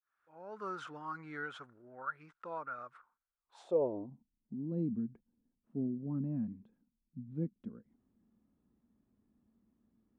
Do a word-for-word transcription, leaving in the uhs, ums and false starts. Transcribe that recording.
All those long years of war he thought of, Saul labored for one end, victory.